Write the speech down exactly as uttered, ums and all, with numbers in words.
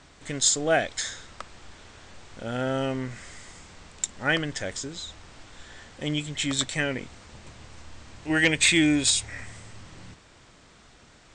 you can select. Um, I'm in Texas, and you can choose a county. We're going to choose